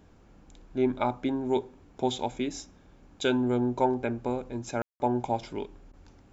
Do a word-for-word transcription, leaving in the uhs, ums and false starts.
Lim Ah Pin Road Post Office Zhen Ren Gong Temple and Serapong Course Road